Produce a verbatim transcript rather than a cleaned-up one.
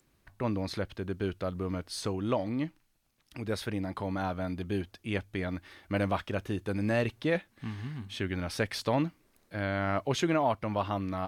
då hon släppte debutalbumet So Long. Och dessförinnan kom även debut-E P:n med den vackra titeln Närke mm. tjugohundrasexton. Uh, och tjugohundraarton var Hanna